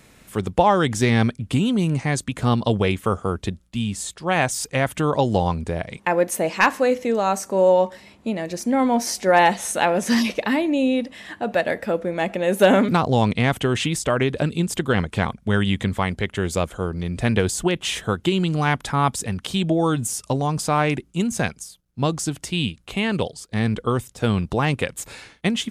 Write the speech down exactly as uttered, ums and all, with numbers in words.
For the bar exam, gaming has become a way for her to de-stress after a long day. I would say halfway through law school, you know, just normal stress, I was like, I need a better coping mechanism. Not long after, she started an Instagram account where you can find pictures of her Nintendo Switch, her gaming laptops, and keyboards, alongside incense, mugs of tea, candles, and earth tone blankets. And she